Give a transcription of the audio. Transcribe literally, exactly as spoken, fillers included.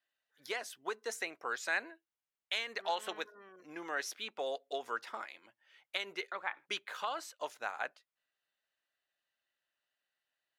Yes, with the same person, and mm. also with numerous people over time. And okay. because of that,